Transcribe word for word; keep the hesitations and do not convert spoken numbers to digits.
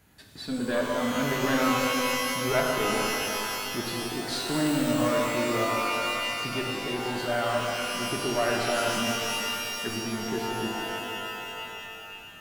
some of that um, underground U F cable, which is extremely hard to, uh, to get the cables out, to get the wires out, and everything because of the